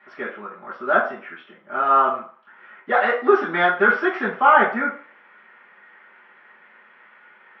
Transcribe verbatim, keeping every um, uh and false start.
schedule anymore. So that's interesting. Um, yeah, it, listen, man, they're six and five, dude.